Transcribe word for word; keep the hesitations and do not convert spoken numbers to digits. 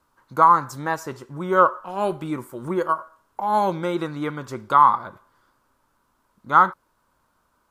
God's message. We are all beautiful. We are all made in the image of God. God